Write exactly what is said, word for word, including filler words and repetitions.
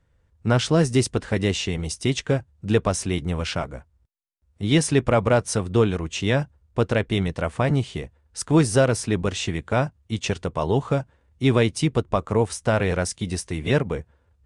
Нашла здесь подходящее местечко для последнего шага. Если пробраться вдоль ручья, по тропе Митрофанихи, сквозь заросли борщевика и чертополоха и войти под покров старой раскидистой вербы,